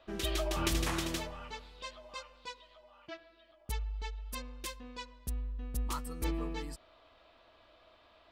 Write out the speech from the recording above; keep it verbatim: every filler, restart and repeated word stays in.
My deliveries.